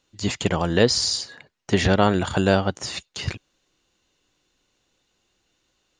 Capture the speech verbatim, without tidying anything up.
D-ifk n lɣella-s, ttejṛa n lexla ad d-tfekkel.